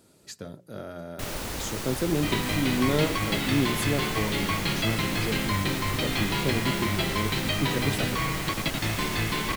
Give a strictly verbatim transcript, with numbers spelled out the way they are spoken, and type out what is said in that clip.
Uh, sostanzialmente il film uh, inizia con un personaggio di Jack intervistato